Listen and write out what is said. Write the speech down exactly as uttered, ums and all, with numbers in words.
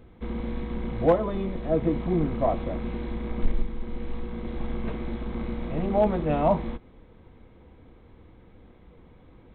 Boiling as a cooling process. Any moment now,